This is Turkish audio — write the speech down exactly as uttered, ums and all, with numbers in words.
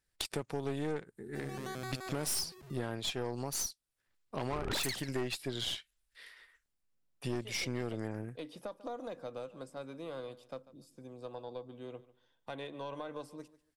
kitap olayı e, bitmez yani şey olmaz ama şekil değiştirir diye Peki, düşünüyorum yani. E, kitaplar ne kadar? Mesela dedin ya hani kitap istediğim zaman alabiliyorum. Hani normal basılı